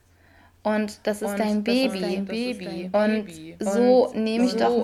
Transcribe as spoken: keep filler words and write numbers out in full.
Und das ist und dein Baby. Ist dein Baby. Und so nehme ich doch